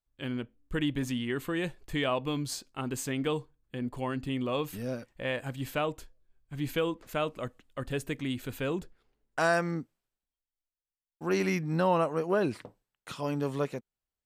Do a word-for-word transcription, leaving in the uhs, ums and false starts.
in a pretty busy year for you. Two albums and a single in Quarantine Love. Yeah. Uh, have you felt have you felt felt art- artistically fulfilled? Um. Really, no, not really. Well, kind of like a